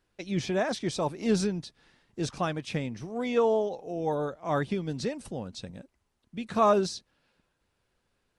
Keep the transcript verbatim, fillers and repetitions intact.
you should ask yourself isn't, is climate change real or are humans influencing it? Because